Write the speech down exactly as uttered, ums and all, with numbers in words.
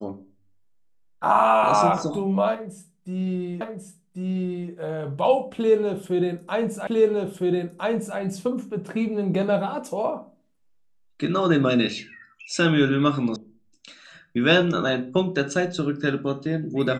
So. Was sind Ach, du so? meinst die, meinst die äh, Baupläne für den eins Pläne für den eins eins fünf betriebenen Generator? Genau den meine ich. Samuel, wir machen das. Wir werden an einen Punkt der Zeit zurück teleportieren, wo der